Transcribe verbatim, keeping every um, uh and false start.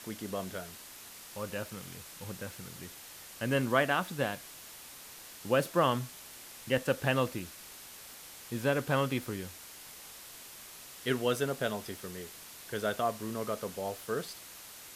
squeaky bum time. Oh, definitely. Oh, definitely. And then right after that, West Brom gets a penalty. Is that a penalty for you? It wasn't a penalty for me because I thought Bruno got the ball first.